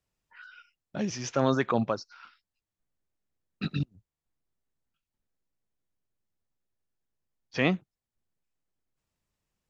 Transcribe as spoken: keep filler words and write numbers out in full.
Ahí sí estamos de compas. ¿Sí?